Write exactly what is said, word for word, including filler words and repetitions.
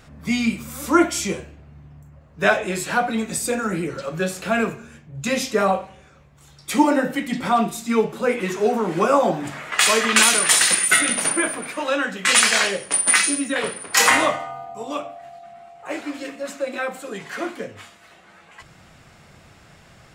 The friction that is happening at the center here of this kind of dished out two hundred fifty pound steel plate is overwhelmed by the amount of centrifugal energy. Get these out of here. Get these out of here. But look, but look, I can get this thing absolutely cooking.